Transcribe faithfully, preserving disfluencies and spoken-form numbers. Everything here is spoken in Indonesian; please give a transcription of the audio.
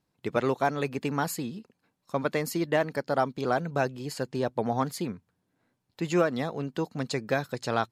Diperlukan legitimasi, kompetensi dan keterampilan bagi setiap pemohon SIM. Tujuannya untuk mencegah kecelakaan